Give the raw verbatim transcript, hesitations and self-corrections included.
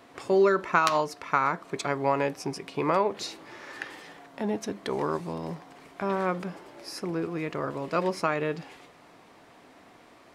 Polar Pals pack, which I've wanted since it came out. And it's adorable. Absolutely adorable. Double-sided.